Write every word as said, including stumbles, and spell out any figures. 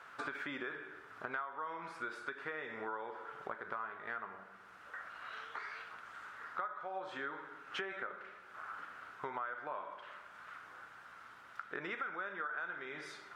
is defeated and now roams this decaying world like a dying animal. God calls you Jacob, whom I have loved. And even when your enemies